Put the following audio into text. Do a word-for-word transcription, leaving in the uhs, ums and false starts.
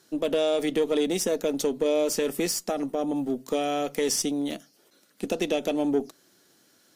Pada video kali ini saya akan coba servis tanpa membuka casingnya. Kita tidak akan membuka